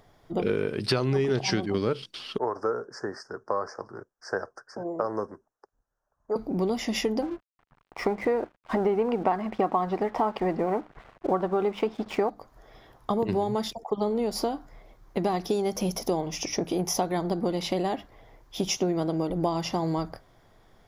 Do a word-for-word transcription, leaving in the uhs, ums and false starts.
Ee, canlı yayın açıyor diyorlar. Orada şey işte bağış alıyor. Şey yaptık. Şey. Hmm. Anladım. Yok, buna şaşırdım. Çünkü hani dediğim gibi ben hep yabancıları takip ediyorum. Orada böyle bir şey hiç yok. Ama Hı-hı. bu amaçla kullanılıyorsa e belki yine tehdit olmuştur. Çünkü Instagram'da böyle şeyler hiç duymadım. Böyle bağış almak,